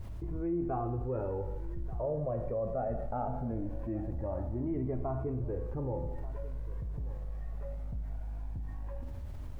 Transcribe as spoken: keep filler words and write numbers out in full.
Rebound as well. Oh my god, that is absolutely stupid, guys. We need to get back into this. Come on.